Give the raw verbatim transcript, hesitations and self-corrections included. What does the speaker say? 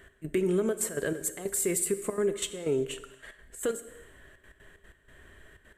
being limited in its access to foreign exchange. Since